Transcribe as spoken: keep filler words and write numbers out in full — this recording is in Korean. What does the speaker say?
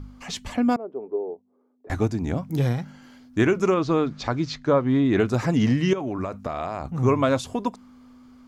팔십팔만 원 정도 되거든요. 예. 예를 들어서 자기 집값이 예를 들어 한 일, 이억 올랐다. 그걸 음. 만약 소득